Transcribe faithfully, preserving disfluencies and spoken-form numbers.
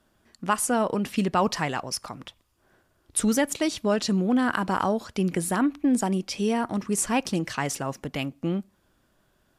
Wasser und viele Bauteile auskommt. Zusätzlich wollte Mona aber auch den gesamten Sanitär- und Recyclingkreislauf bedenken